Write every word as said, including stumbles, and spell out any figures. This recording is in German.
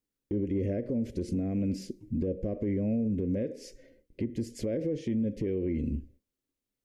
Über die Herkunft des Namens der Papillon de Metz gibt es zwei verschiedene Theorien.